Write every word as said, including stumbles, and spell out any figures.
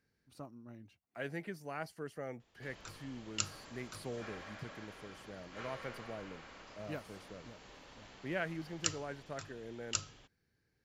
something range. I think his last first round pick too was Nate Solder. He took in the first round, an offensive lineman. Uh, yes. First round. Yeah. Yeah. But yeah, he was going to take Elijah Tucker, and then